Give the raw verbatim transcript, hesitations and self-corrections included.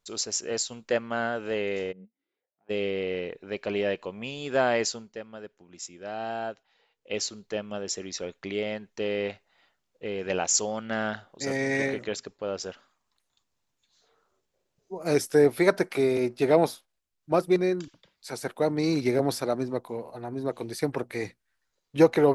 Entonces es un tema de, de, de calidad de comida, es un tema de publicidad, es un tema de servicio al cliente, eh, de la zona. O sea, ¿tú qué Eh, crees que puede hacer? este, fíjate que llegamos, más bien él se acercó a mí y llegamos a la misma, co- a la misma condición porque yo que lo